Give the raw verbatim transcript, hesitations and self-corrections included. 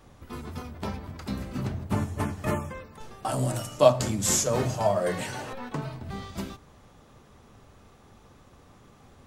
I wanna fuck you so hard.